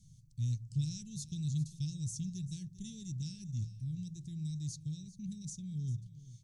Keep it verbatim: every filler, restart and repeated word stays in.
é, claros quando a gente fala assim de dar prioridade a uma determinada escola com relação a outra.